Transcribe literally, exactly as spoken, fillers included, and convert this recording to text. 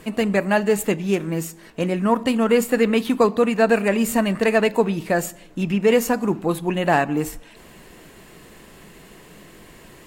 Invernal de este viernes, en el norte y noreste de México, autoridades realizan entrega de cobijas y víveres a grupos vulnerables.